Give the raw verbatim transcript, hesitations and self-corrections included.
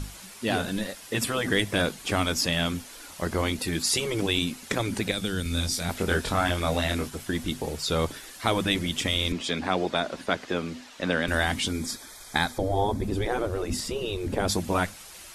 Yeah, yeah. And it, it's really great that Jon and Sam are going to seemingly come together in this after their time in the land of the Free People. So how will they be changed, and how will that affect them in their interactions at the Wall? Because we haven't really seen Castle Black